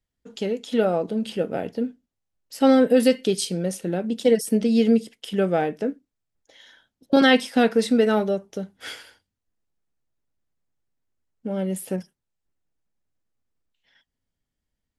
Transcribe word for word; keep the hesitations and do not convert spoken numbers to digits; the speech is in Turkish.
Bir kere kilo aldım, kilo verdim. Sana özet geçeyim mesela. Bir keresinde yirmi kilo verdim. Son erkek arkadaşım beni aldattı. Maalesef.